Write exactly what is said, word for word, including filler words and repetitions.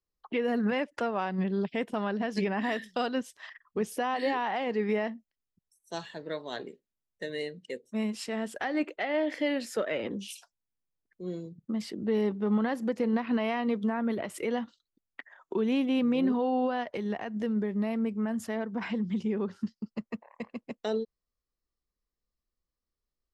كده الباب طبعا الحيطة ملهاش جناحات خالص، والساعة ليها عقارب يعني. صح، برافو عليك. تمام كده. ماشي، هسألك آخر سؤال. مم. مش ب... بمناسبة إن احنا يعني بنعمل أسئلة، قوليلي مين مم. هو اللي قدم برنامج من سيربح المليون؟ الله.